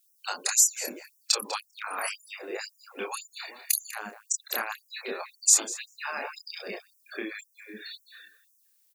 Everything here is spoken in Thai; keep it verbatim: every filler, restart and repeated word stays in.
หลังเกษียณจนวันตายหรือหรือว่าการการที่เราสิ่งได้คือ